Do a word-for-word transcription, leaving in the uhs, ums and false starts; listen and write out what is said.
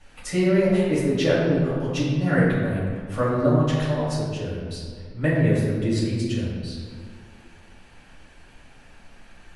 Bacteria is the general or generic name for a large class of germs, many of them disease germs.